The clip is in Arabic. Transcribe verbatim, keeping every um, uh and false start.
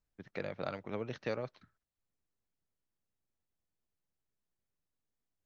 بتتكلم في العالم كله، قول لي اختيارات.